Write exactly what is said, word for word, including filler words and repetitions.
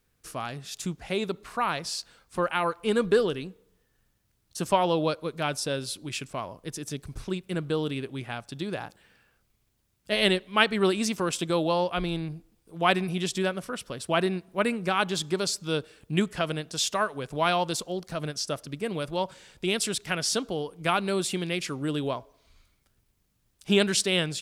to pay the price for our inability to follow what, what God says we should follow. It's, it's a complete inability that we have to do that. And it might be really easy for us to go, well, I mean, why didn't he just do that in the first place? Why didn't why didn't God just give us the new covenant to start with? Why all this old covenant stuff to begin with? Well, the answer is kind of simple. God knows human nature really well. He understands